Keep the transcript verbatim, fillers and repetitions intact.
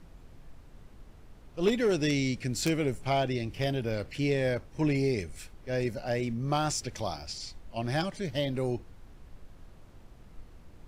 The leader of the Conservative Party in Canada, Pierre Poilievre, gave a masterclass on how to handle